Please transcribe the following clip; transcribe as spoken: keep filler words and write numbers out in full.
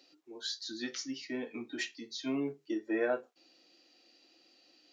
muss zusätzliche Unterstützung gewährt